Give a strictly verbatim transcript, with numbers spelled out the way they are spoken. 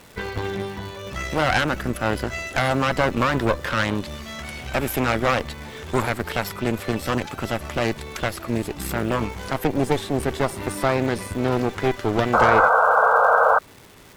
Well, I'm a composer. Um, I don't mind what kind. Everything I write will have a classical influence on it because I've played classical music for so long. I think musicians are just the same as normal people. One day